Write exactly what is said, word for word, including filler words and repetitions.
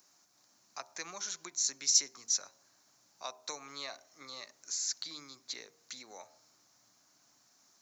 А ты можешь быть собеседница, а то мне не скинете пиво.